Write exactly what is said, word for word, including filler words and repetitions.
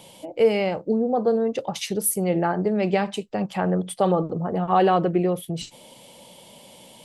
Ee, uyumadan önce aşırı sinirlendim ve gerçekten kendimi tutamadım. Hani hala da biliyorsun işte